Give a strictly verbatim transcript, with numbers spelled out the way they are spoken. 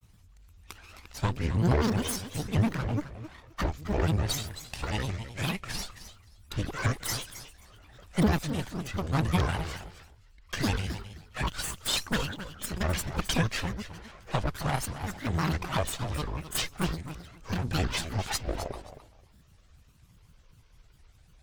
So being this income of bonus playing X to X, and that's equal to one half playing X squared. So there's the potential of a plasma harmonic oscillator screen on a bench of school.